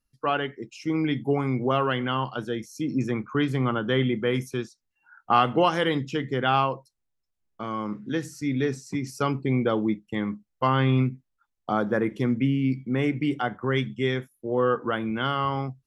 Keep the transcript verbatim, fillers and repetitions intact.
product extremely going well right now, as I see is increasing on a daily basis. Uh, go ahead and check it out. Um, let's see, let's see something that we can find uh, that it can be maybe a great gift for right now.